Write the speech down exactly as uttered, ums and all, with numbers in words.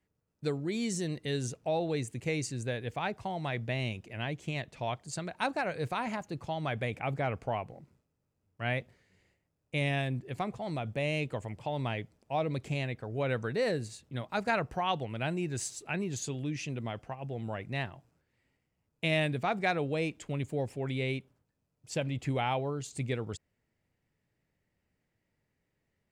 the reason is always the case is that if I call my bank and I can't talk to somebody, I've got to, if I have to call my bank, I've got a problem, right? And if I'm calling my bank or if I'm calling my auto mechanic or whatever it is, you know, I've got a problem and I need a, I need a solution to my problem right now. And if I've got to wait twenty-four, forty-eight, seventy-two hours to get a